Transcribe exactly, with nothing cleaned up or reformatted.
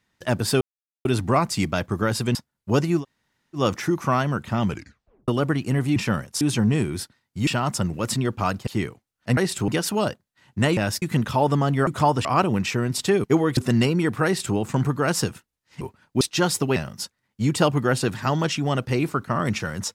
Episode is brought to you by Progressive Insurance. Whether you love true crime or comedy, celebrity interview, insurance, news or news, you shots on what's in your podcast queue. And Price Tool, guess what? Now you ask, you can call them on your call the auto insurance too. It works with the Name Your Price tool from Progressive, which just the way it sounds. You tell Progressive how much you want to pay for car insurance,